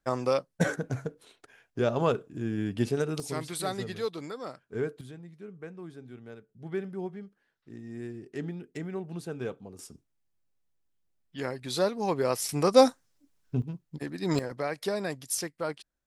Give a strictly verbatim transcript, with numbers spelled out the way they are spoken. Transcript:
Bir anda Ya ama e, geçenlerde de sen konuştuk ya düzenli seninle. gidiyordun değil mi? Evet, düzenli gidiyorum. Ben de o yüzden diyorum yani. Bu benim bir hobim. E, emin emin ol, bunu sen de yapmalısın. Ya güzel bir hobi aslında da Hı hı. ne bileyim ya belki aynen gitsek belki